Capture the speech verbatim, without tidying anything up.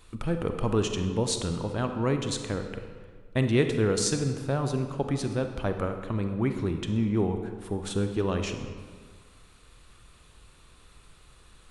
A paper published in Boston of outrageous character, and yet there are seven thousand copies of that paper coming weekly to New York for circulation.